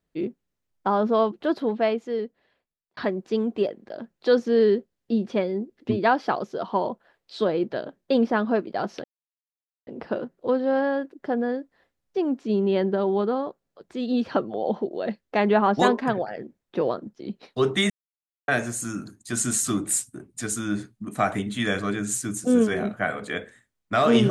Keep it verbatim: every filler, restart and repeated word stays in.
然后说就除非是很经典的，就是以前比较小时候追的，印象会比较深刻。我觉得可能近几年的我都记忆很模糊，哎，感觉好像看完就忘记。我第一次看的就是就是《Suits》，就是法庭剧来说，就是《Suits》是最好看，嗯、我觉得。然后以后